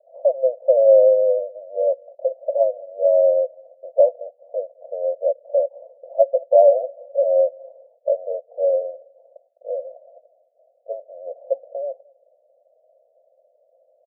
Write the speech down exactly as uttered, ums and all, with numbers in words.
some of uh, the uh, place on the uh, resulting plate uh, that uh, has a bulb uh, and that uh, uh, maybe uh, simple.